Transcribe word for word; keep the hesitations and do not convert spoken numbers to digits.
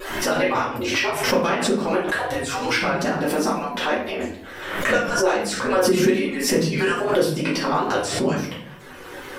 Es hat dem Abend nicht geschafft, vorbeizukommen, kann der Zuschalter an der Versammlung teilnehmen. Andererseits kümmert sich für die Initiative darum, dass Digital alles läuft.